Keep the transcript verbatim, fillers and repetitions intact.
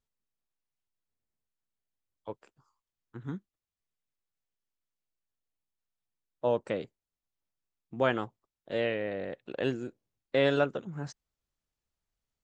Ok. Ujú. Ok. Bueno, eh, el, el alto.